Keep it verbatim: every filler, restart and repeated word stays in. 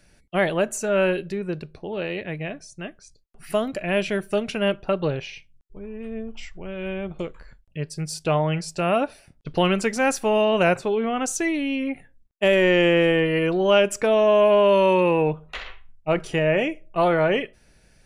All right, let's uh, do the deploy, I guess, next. Func Azure function app publish. Which webhook? It's installing stuff. Deployment successful. That's what we want to see. Hey, let's go. Okay, all right.